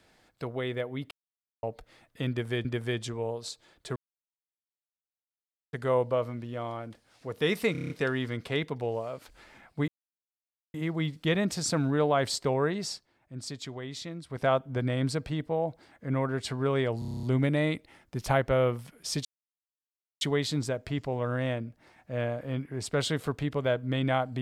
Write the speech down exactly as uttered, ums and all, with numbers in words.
the way that we can help individuals to to go above and beyond what they think they're even capable of. We we get into some real life stories and situations without the names of people in order to really illuminate the type of situations that people are in, uh, and especially for people that may not be